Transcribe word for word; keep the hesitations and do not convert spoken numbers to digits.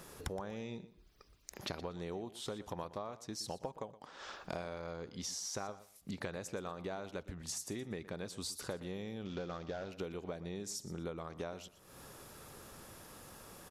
Point, Carbone Néo, tout ça, les promoteurs, tu sais, ils sont pas cons. Euh, ils savent, ils connaissent le langage de la publicité, mais ils connaissent aussi très bien le langage de l'urbanisme, le langage